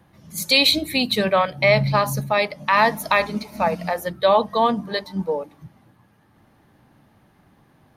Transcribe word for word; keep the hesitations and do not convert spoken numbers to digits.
The station featured on-air classified ads identified as the Doggone Bulletin Board.